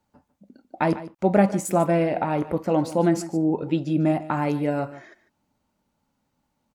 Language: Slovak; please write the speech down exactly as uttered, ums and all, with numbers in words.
aj po Bratislave, aj po celom Slovensku vidíme aj